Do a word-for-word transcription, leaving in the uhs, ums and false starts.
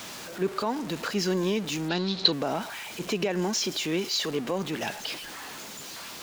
Le camp de prisonniers du Manitoba est également situé sur les bords du lac.